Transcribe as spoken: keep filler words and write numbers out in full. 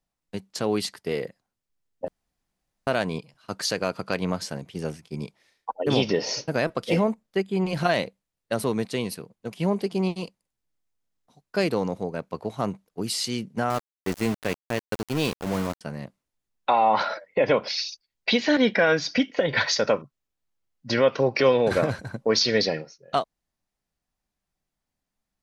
めっちゃ美味しくて、さらに拍車がかかりましたね、ピザ好きに。あ、でいいも、です。なんかやっぱ基え、本的に、はい。いや、そう、めっちゃいいんですよ。でも基本的に北海道の方がやっぱご飯美味しいなって前回帰った時に思いましたね。ああ、いやでも、ピザに関し、ピッツァに関しては多分、自分は東京の方が美味しいイメージありますね。あ、